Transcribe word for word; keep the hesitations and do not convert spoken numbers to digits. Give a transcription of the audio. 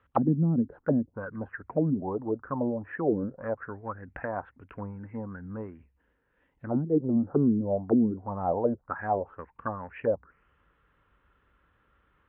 I did not expect that Mister Cornwood would come on shore after what had passed between him and me, and I did not hurry on board when I left the house of Colonel Shepard.